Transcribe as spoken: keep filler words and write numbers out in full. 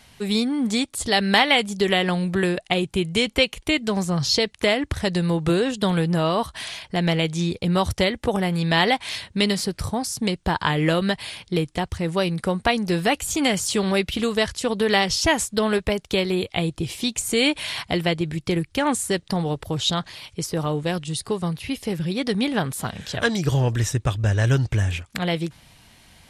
Vin, dite la maladie de la langue bleue, a été détectée dans un cheptel près de Maubeuge, dans le Nord. La maladie est mortelle pour l'animal, mais ne se transmet pas à l'homme. L'État prévoit une campagne de vaccination et puis l'ouverture de la chasse dans le Pas-de-Calais a été fixée. Elle va débuter le quinze septembre prochain et sera ouverte jusqu'au vingt-huit février deux mille vingt-cinq. Un migrant blessé par balle à Lonne-Plage. La victime